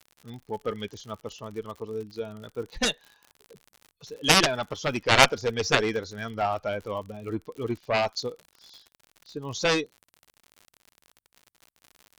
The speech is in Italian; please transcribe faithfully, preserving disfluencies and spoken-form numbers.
non può permettersi una persona a dire una cosa del genere, perché lei è una persona di carattere, si è messa a ridere, se n'è andata, ha detto vabbè, lo, lo rifaccio. Se non sei